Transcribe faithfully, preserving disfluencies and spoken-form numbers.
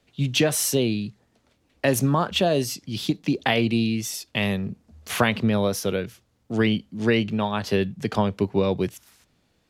you just see as much as you hit the eighties and Frank Miller sort of re- reignited the comic book world with